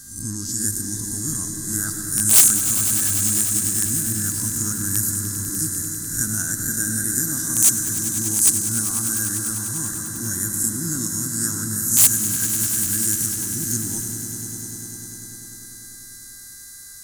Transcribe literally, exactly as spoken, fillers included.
التكنولوجيات المتطورة ليعقد السيطرة الأمنية لجميع العلاقات والملف التطبيق. كما أكد أن رجال حرس الحدود يواصلون العمل ليل نهار ويبذلون الغالي والنفيس من أجل حماية حدود الوطن.